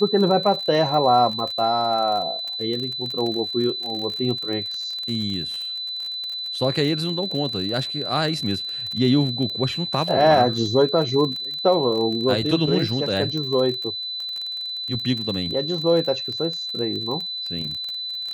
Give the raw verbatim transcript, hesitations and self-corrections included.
Porque ele vai pra Terra lá, matar... Aí ele encontra o Goku e o Goten e o Trunks. Isso. Só que aí eles não dão conta. E acho que... Ah, é isso mesmo. E aí o Goku acho que não tava é, lá. É, dezoito ajuda. Então, o Goten aí todo mundo junto, é. é dezoito. E o Piccolo também. E é dezoito, acho que são esses três, não? Sim.